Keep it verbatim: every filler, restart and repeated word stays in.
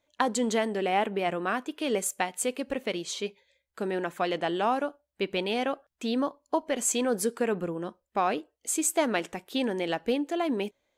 aggiungendo le erbe aromatiche e le spezie che preferisci, come una foglia d'alloro, pepe nero, timo o persino zucchero bruno. Poi sistema il tacchino nella pentola e metti